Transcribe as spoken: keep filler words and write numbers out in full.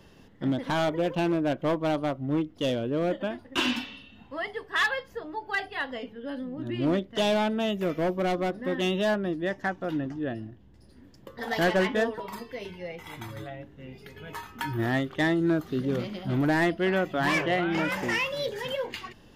અમે ખાવા બેઠા ને તો ઠોપરા પાક મૂક્યા આવ્યા જો હતા મૂક્યા નહીં જો ઠોપરા પાક તો કઈ છે નહીં દેખાતો ને જો અહીંયા હા ક્યાંય નથી જો હમણાં અહીં પડ્યો તો અહીં ક્યાંય નથી